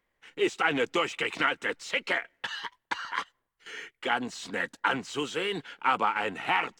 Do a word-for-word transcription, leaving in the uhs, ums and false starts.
ist eine durchgeknallte Zicke. Ganz nett anzusehen, aber ein Herz